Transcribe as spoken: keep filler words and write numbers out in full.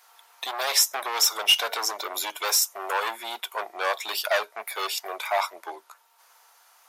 Die nächsten größeren Städte sind im Südwesten Neuwied und nördlich Altenkirchen und Hachenburg.